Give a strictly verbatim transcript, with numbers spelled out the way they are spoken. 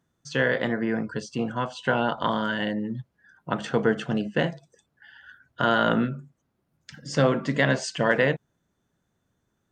interviewing Christine Hofstra on October twenty-fifth. Um, so to get us started,